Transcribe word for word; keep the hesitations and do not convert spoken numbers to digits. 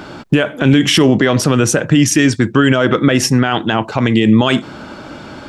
Yeah, and Luke Shaw will be on some of the set pieces with Bruno, but Mason Mount now coming in might